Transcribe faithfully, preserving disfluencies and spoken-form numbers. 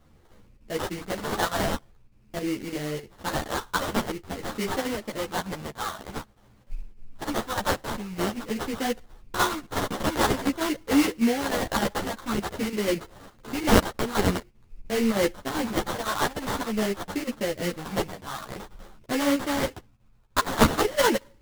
주전자가 이게 실전에 들어가면 이렇게 다 이렇게 more attractive and my side I don't know how to do that and I was like